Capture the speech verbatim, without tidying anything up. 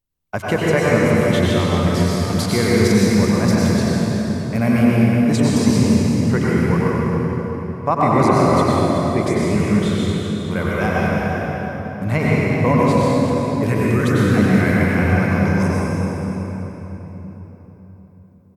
I've kept technical information on this. I'm scared of listening important messages. And I mean, this one seems pretty important. Poppy was about to fix the universe, whatever that meant. And hey, bonus, it had burst in